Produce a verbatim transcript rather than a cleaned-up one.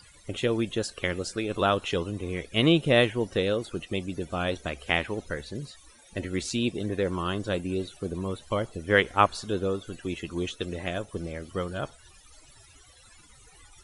And shall we just carelessly allow children to hear any casual tales which may be devised by casual persons, and to receive into their minds ideas for the most part the very opposite of those which we should wish them to have when they are grown up?